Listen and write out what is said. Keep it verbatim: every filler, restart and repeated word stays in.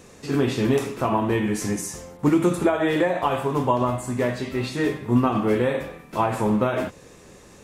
işlemini tamamlayabilirsiniz. Bluetooth klavye ile iPhone'un bağlantısı gerçekleşti. Bundan böyle iPhone'da